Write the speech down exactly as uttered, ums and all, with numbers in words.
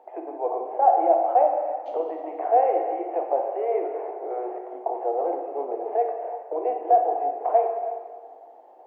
se déploie comme ça, et après, dans des décrets, essayer de faire passer euh, ce qui concernerait le syndrome de même sexe, on est là dans une vraie